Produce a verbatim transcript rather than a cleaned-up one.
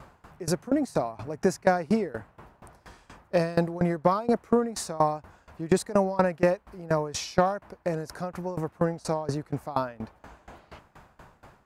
is a pruning saw, like this guy here. And when you're buying a pruning saw, you're just going to want to get, you know, as sharp and as comfortable of a pruning saw as you can find.